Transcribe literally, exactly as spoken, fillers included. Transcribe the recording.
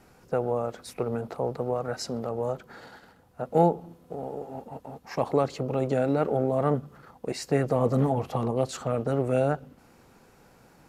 da var, instrumental da var, rəsm də var. O, o uşaqlar ki, bura gəlirlər, onların o istedadını ortalığa çıxardır və